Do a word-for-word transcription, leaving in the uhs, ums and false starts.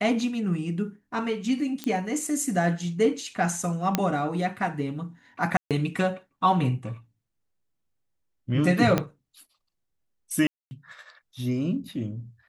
é diminuído à medida em que a necessidade de dedicação laboral e academa, acadêmica aumenta. Meu Deus. Entendeu? Sim. Gente,